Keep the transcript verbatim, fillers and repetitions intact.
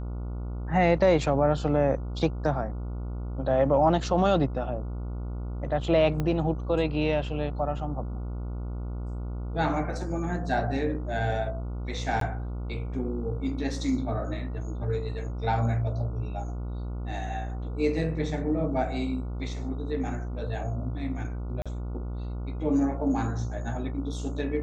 হ্যাঁ, এটাই সবার আসলে শিখতে হয়। এটা এবার অনেক সময়ও দিতে হয়। এটা আসলে একদিন হুট করে গিয়ে আসলে করা সম্ভব না। তবে আমার কাছে মনে হয় যাদের আহ, পেশা একটু ইন্টারেস্টিং ধরনের, যেমন ধরো এই যে যেমন ক্লাউনের কথা বললাম, আহ, তো এদের পেশাগুলো বা এই পেশাগুলোতে যে মানুষগুলো যায়, আমার মনে হয় এই মানুষগুলো আসলে খুব একটু অন্যরকম মানুষ হয়, না হলে কিন্তু স্রোতের